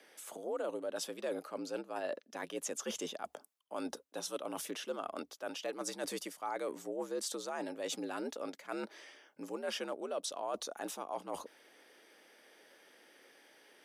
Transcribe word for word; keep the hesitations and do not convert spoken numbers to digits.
froh darüber, dass wir wiedergekommen sind, weil da geht's jetzt richtig ab. Und das wird auch noch viel schlimmer. Und dann stellt man sich natürlich die Frage, wo willst du sein, in welchem Land? Und kann ein wunderschöner Urlaubsort einfach auch noch